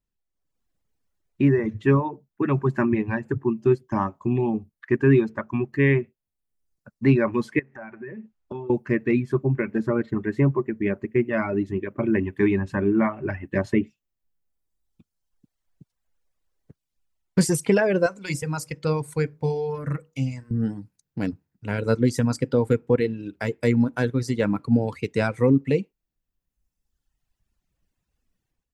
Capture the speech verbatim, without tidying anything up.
Y de hecho, bueno, pues también a este punto está como, ¿qué te digo? Está como que, digamos que tarde, o que te hizo comprarte esa versión recién, porque fíjate que ya dicen que para el año que viene sale la, la G T A seis. Pues es que la verdad lo hice más que todo fue por, em, bueno, la verdad lo hice más que todo fue por el, hay, hay un- algo que se llama como G T A Roleplay.